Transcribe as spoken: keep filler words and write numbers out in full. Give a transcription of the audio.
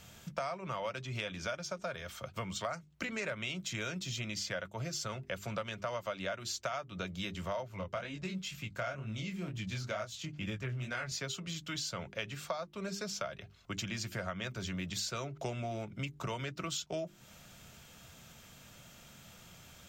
Talo na hora de realizar essa tarefa. Vamos lá? Primeiramente, antes de iniciar a correção, é fundamental avaliar o estado da guia de válvula para identificar o nível de desgaste e determinar se a substituição é de fato necessária. Utilize ferramentas de medição como micrômetros ou